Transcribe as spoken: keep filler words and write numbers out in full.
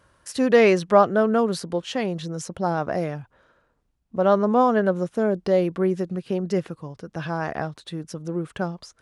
Two days brought no noticeable change in the supply of air, but on the morning of the third day breathing became difficult at the high altitudes of the rooftops.